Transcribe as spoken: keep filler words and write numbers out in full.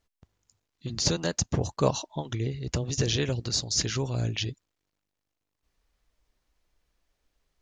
Une sonate pour cor anglais est envisagée lors de son séjour à Alger.